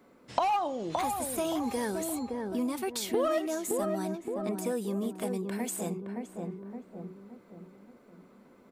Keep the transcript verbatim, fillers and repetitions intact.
Oh! As the saying goes, you never truly know someone until you meet them in person.